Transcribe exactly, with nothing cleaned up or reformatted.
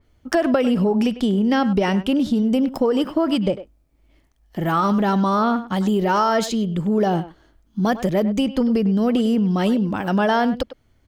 Broker ಬಳಿ ಹೋಗ್ಲಿಕ್ಕಿ ನಾ ಬ್ಯಾಂಕಿನ್ ಹಿಂದಿನ್ ಖೋಲಿಗ್ ಹೋಗಿದ್ದೆ. ರಾಮ್ ರಾಮ ಅಲ್ಲಿ ರಾಶಿ ಧೂಳ ಮತ್ ರದ್ದಿ ತುಂಬಿದ್ ನೋಡಿ ಮೈ ಮಳಮಳ ಅಂತು.